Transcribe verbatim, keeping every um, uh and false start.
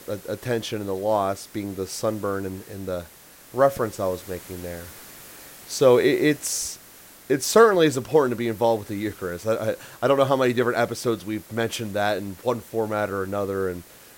attention in the loss being the sunburn and, and the reference I was making there. So it, it's it certainly is important to be involved with the Eucharist. I, I I don't know how many different episodes we've mentioned that in one format or another, and